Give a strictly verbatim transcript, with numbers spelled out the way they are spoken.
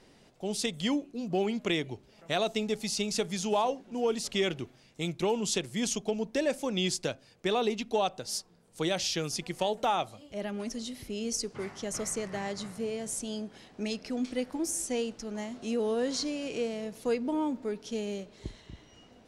Conseguiu um bom emprego. Ela tem deficiência visual no olho esquerdo. Entrou no serviço como telefonista, pela lei de cotas. Foi a chance que faltava. Era muito difícil porque a sociedade vê assim meio que um preconceito, né? E hoje é, foi bom porque